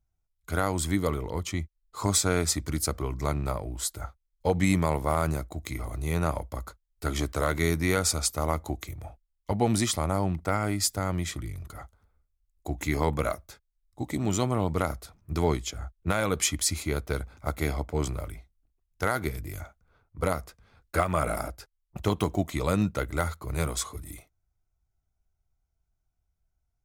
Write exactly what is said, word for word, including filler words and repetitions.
Kraus vyvalil oči, José si pricapil dlaň na ústa. Objímal Váňa Kukyho, nie naopak, takže tragédia sa stala Kukymu. Obom zišla na um tá istá myšlienka. Kukyho brat. Kukymu zomrel brat, dvojča, najlepší psychiater, akého poznali. Tragédia. Brat, kamarát. Toto Kuky len tak ľahko nerozchodí.